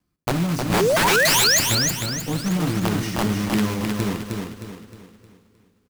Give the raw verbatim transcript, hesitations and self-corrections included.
Olmaz mı? O zaman görüşürüz.